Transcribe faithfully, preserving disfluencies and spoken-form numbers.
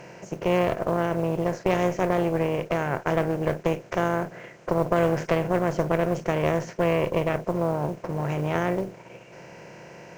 Así que a mí los viajes a la, libre, a, a la biblioteca como para buscar información para mis tareas fue, era como, como genial.